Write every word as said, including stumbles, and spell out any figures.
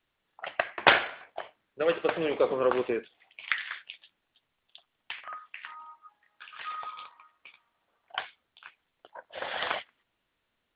Давайте посмотрим, как он работает.